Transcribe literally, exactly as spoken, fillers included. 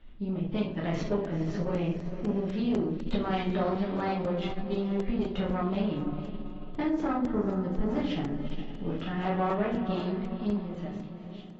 You may think that I spoke in this way with a view to my indulgent language being repeated to Romain, and so improving the position which I have already gained in his estimation.